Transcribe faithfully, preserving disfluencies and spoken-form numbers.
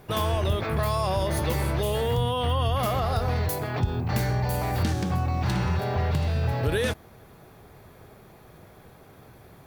All across the floor. But if